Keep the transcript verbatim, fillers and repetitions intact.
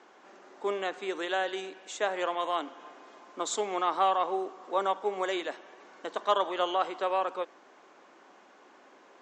كنا في ظلال شهر رمضان نصوم نهاره ونقوم ليله نتقرب إلى الله تبارك وتعالى